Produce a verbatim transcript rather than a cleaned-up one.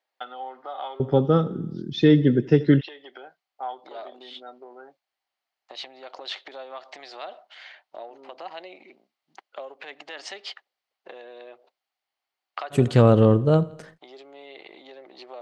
Yani orada Avrupa'da şey gibi, tek ülke gibi Avrupa Ya, Birliği'nden dolayı. Ya şimdi yaklaşık bir ay vaktimiz var Avrupa'da. Hmm. Hani Avrupa'ya gidersek e, kaç ülke var orada? yirmi yirmi civarı.